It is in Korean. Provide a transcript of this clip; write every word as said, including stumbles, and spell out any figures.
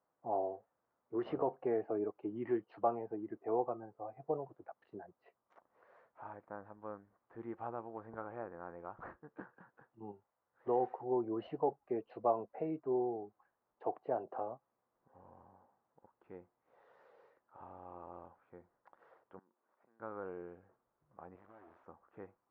어, 요식업계에서 이렇게 일을, 주방에서 일을 배워가면서 해보는 것도 나쁘진 않지. 아, 일단 한번 들이받아보고 생각을 해야 되나, 내가? 음, 너 그거 요식업계 주방 페이도 적지 않다. 어, 오케이. 아, 오케이. 좀 생각을 많이 해봐야겠어. 오케이.